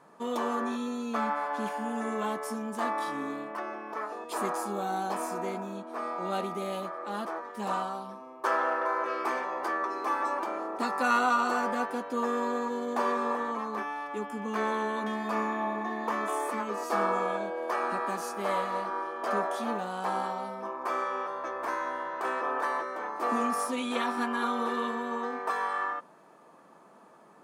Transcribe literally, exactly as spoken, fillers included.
に皮膚はつんざき、季節はすでに終わりであった。高々と欲望の静止に果たして時は噴水や花を